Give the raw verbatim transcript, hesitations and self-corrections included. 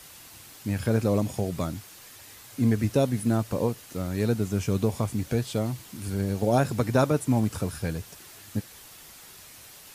מייחלת לעולם חורבן. היא מביטה בבנה הפעוט, הילד הזה שעודו חף מפשע, ורואה איך בגדה בעצמה ומתחלחלת.